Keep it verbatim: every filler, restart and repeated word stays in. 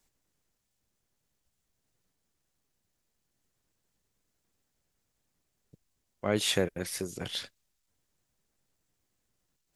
Vay şerefsizler.